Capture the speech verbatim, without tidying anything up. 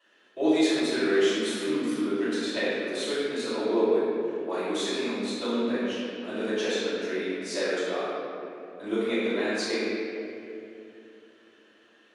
All these considerations flew through the prince's head with the swiftness of a whirlwind while he was sitting on the stone bench under the chestnut tree in Sarah's garden and looking at the landscape